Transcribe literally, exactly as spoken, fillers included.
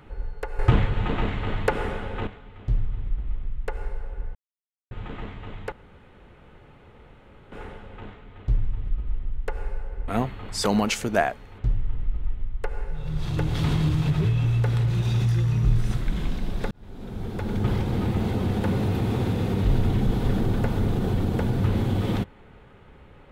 Well, so much for that.